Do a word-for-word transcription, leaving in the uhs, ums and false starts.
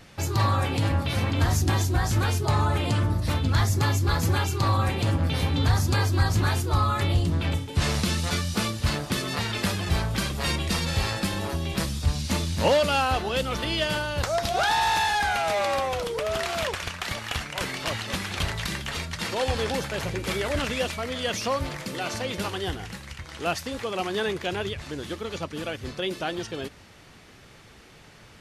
Hola, buenos días. Cómo me gusta esta sintonía. Buenos días, familia. Son las seis de la mañana. Las cinco de la mañana en Canarias. Bueno, yo creo que es la primera vez en treinta años que me...